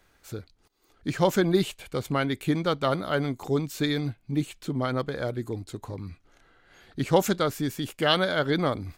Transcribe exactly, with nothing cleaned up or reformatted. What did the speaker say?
Ich hoffe nicht, dass meine Kinder dann einen Grund sehen, nicht zu meiner Beerdigung zu kommen. Ich hoffe, dass sie sich gerne erinnern,